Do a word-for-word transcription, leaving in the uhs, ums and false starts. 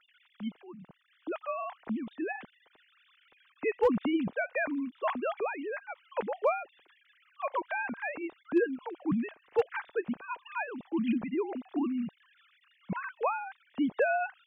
ญี่ปุ่นแล้วก็นิวซีแลนด์ญี่ปุ่นที่จะแกมสอนเรื่องอะไรนะครับเขาบอกว่าเขาต้องการให้เพื่อนของคุณเนี่ยโฟกัสไปที่ภาพถ่ายของคุณหรือวิดีโอของคุณมากกว่าที่จะ